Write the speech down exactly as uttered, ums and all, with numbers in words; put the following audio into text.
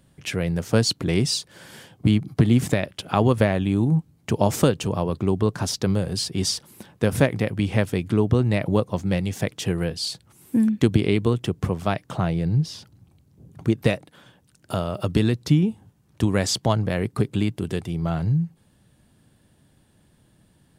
in the first place. We believe that our value to offer to our global customers is the fact that we have a global network of manufacturers mm. to be able to provide clients with that uh, ability to respond very quickly to the demand